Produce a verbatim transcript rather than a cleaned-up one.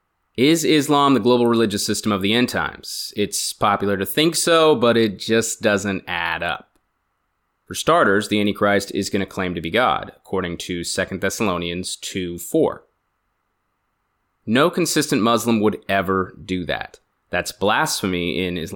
Is Islam the global religious system of the end times? It's popular to think so, but it just doesn't add up. For starters, the Antichrist is going to claim to be God, according to Second Thessalonians two four. No consistent Muslim would ever do that. That's blasphemy in